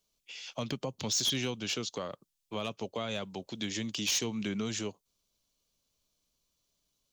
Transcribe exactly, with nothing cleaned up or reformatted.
On ne peut pas penser ce genre de choses, quoi. Voilà pourquoi il y a beaucoup de jeunes qui chôment de nos jours.